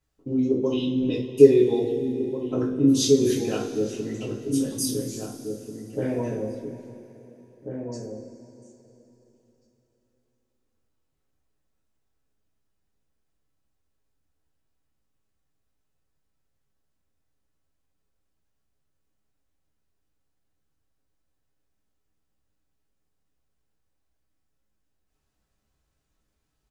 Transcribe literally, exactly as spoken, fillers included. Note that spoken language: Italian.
cui io poi mettevo alcuni significati, alcuni certo senso. Eh, eh,